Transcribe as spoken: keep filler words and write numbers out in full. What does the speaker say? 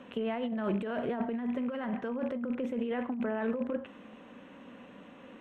que ay no, yo apenas tengo el antojo, tengo que salir a comprar algo porque